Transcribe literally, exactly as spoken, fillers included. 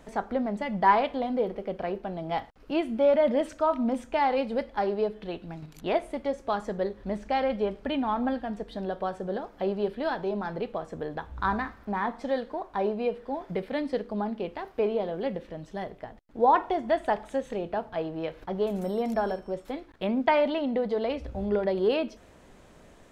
supplements diet la irundhu eduthuka try pannunga. Is there a risk of miscarriage with I V F treatment? Yes, it is possible. Miscarriage eppadi normal conception la possible o I V F lu adhe maadhiri possible da. Ana natural ko I V F ko difference irukuman ketta periya alavula difference la irukadu. What is the success rate of I V F? Again million dollar question. Entirely individualized. Ungaloda age